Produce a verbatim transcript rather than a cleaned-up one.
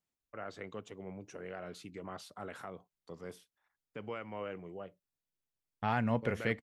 horas en coche como mucho llegar al sitio más alejado. Entonces te puedes mover muy guay. Ah, no, perfecto.